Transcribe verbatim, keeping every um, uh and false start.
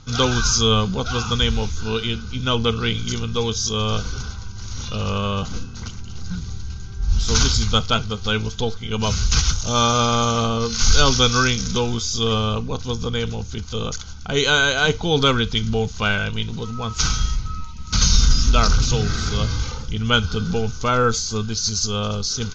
those uh, what was the name of uh, in, in Elden Ring, even those uh, uh, so this is the attack that I was talking about. uh, Elden Ring, those uh, what was the name of it, uh, I, I, I called everything bonfire. I mean, it was once Dark Souls uh, invented bonfires. Uh, this is a simple